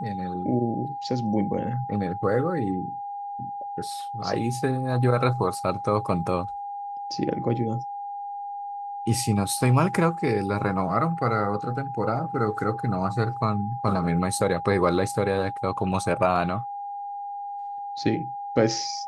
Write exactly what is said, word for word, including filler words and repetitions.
en el, Uh, esa es muy buena. en el juego y pues Sí, ahí se ayuda a reforzar todo con todo. sí, algo ayuda. Y si no estoy mal, creo que la renovaron para otra temporada, pero creo que no va a ser con, con la misma historia. Pues igual la historia ya quedó como cerrada, ¿no? Sí, pues